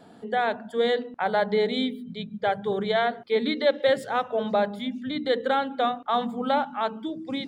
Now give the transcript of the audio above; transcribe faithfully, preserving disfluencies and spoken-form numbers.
L'État actuel à la dérive dictatoriale que l'U D P S a combattu plus de trente ans en voulant à tout prix